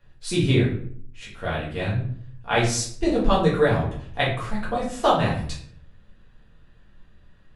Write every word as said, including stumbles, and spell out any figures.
"See here," she cried again. "I spit upon the ground and crack my thumb at it."